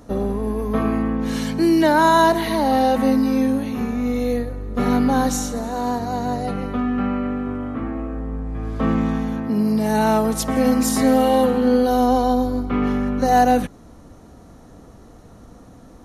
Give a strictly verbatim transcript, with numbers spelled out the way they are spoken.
Oh, not having you here by my side. Now it's been so long that I've